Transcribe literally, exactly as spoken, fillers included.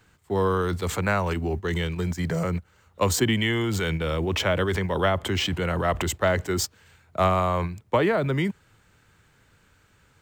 For the finale, we'll bring in Lindsay Dunn of City News, and uh, we'll chat everything about Raptors. She's been at Raptors practice. Um, but, yeah, in the meantime,